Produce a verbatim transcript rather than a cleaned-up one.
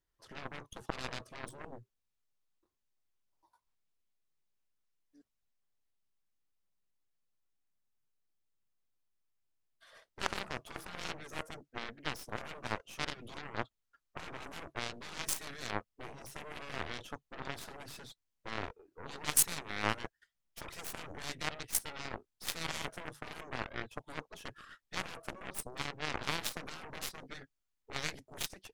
Trabzon'da falan hatırlamaz var mı? Ya kanka Tufan abi zaten e, biliyorsun adamda şöyle bir durum var. Abi adam e, doğayı seviyor. Ve insanlarla e, çok böyle haşır neşir e, olmayı sevmiyor yani. Çok insan e, gelmek istemiyor. Şehir hayatını falan da e, çok uzaklaşıyor. Ya hatırlarsın ben bu Ağaçlı Dağın başına bir eve gitmiştik.